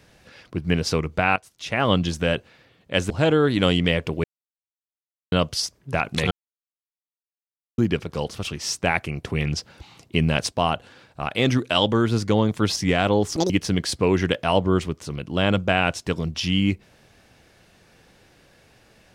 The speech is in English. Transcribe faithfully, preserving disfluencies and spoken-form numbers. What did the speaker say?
with Minnesota bats. The challenge is that as the header, you know, you may have to wait ups. That makes it really difficult, especially stacking Twins in that spot. Uh, Andrew Albers is going for Seattle, so you get some exposure to Albers with some Atlanta bats. Dylan G